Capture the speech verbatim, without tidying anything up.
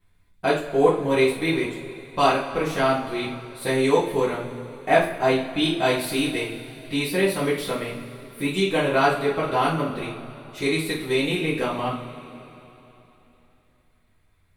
ਅੱਜ port Moresby ਵਿੱਚ ਭਾਰਤ ਪ੍ਰਸ਼ਾਂਤ ਦ੍ਵੀਪ ਸਹਿਯੋਗ ਫੋਰਮ ਐਫ ਆਈ ਪੀ ਆਈ ਸੀ ਦੇ ਤੀਸਰੇ ਸਮਿਟ ਸਮੇਂ ਫਿਜੀ ਗਣਰਾਜ ਦੇ ਪ੍ਰਧਾਨ ਮੰਤਰੀ ਸ਼੍ਰੀ ਸਿਤਵੇਨੀ ਲਿਗਾਮਾ